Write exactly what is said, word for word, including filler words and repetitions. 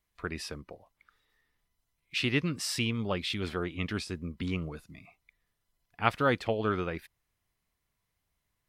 pretty simple. She didn't seem like she was very interested in being with me. After I told her that I